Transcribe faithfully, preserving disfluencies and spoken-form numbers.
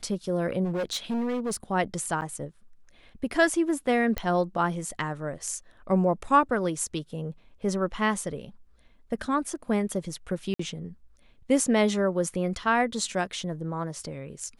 particular in which Henry was quite decisive, because he was there impelled by his avarice, or more properly speaking, his rapacity, the consequence of his profusion. This measure was the entire destruction of the monasteries.